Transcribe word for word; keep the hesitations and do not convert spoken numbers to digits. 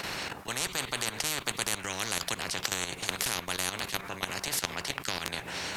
วันนี้เป็นประเด็นที่เป็นประเด็นร้อนหลายคนอาจจะเคยเห็นข่าวมาแล้วนะครับประมาณอาทิตย์สองอาทิตย์ก่อนเนี่ย